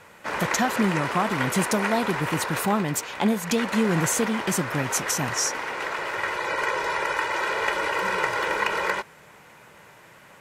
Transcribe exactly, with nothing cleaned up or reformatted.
The tough New York audience is delighted with his performance, and his debut in the city is a great success.